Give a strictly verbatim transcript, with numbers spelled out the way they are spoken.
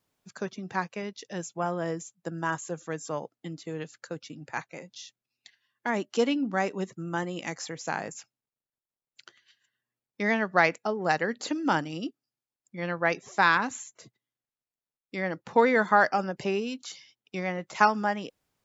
coaching package, as well as the Massive Result intuitive coaching package. All right, getting right with money exercise. You're going to write a letter to money. You're going to write fast. You're going to pour your heart on the page. You're going to tell money